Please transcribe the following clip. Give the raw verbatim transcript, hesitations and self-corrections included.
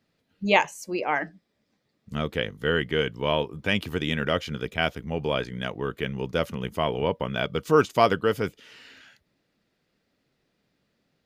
Yes, we are. Okay, very good. Well, thank you for the introduction to the Catholic Mobilizing Network, and we'll definitely follow up on that. But first, Father Griffith,